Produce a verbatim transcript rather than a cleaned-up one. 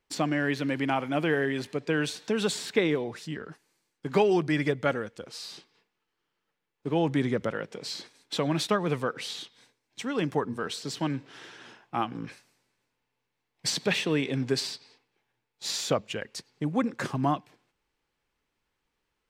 some areas and maybe not in other areas, but there's there's a scale here. The goal would be to get better at this. The goal would be to get better at this. So I want to start with a verse. It's a really important verse. This one, um, especially in this subject, it wouldn't come up